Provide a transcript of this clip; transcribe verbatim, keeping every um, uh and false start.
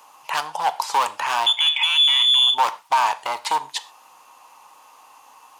ทั้งหกส่วนท้ายบทบาทและชื่นชม